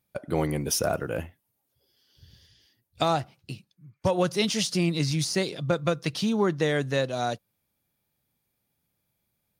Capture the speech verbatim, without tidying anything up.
going into Saturday. Uh, but what's interesting is you say, but but the key word there that uh,